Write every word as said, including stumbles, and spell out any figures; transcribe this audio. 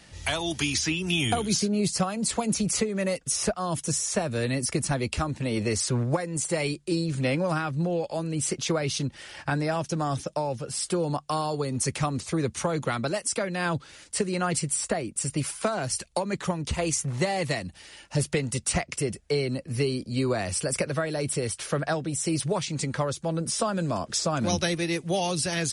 L B C News. L B C News time, twenty-two minutes after seven. It's good to have your company this Wednesday evening. We'll have more on the situation and the aftermath of Storm Arwen to come through the programme. But let's go now to the United States, as the first Omicron case there then has been detected in the U S. Let's get the very latest from L B C's Washington correspondent Simon Marks. Simon. Well, David, it was as